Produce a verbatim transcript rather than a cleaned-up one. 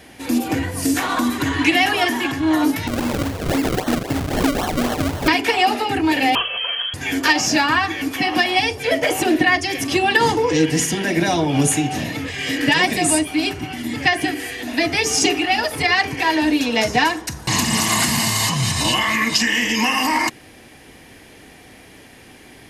Greuiați cu... Hai că eu vă urmăresc. Așa, pe băieți, unde sunt? Trageți chiulul? E destul de greu, am obosit. Da, ați obosit? Ca să vedeți ce greu se ard caloriile, da?